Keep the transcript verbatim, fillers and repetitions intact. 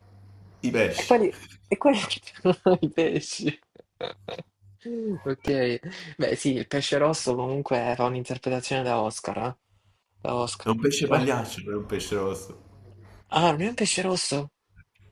I E pesci. quali, e quali sono i pesci? Ok, beh sì, il pesce rosso comunque fa un'interpretazione da Oscar, eh? Da È Oscar. un pesce Beh. pagliaccio, non è un pesce rosso. Ah, non è un pesce rosso?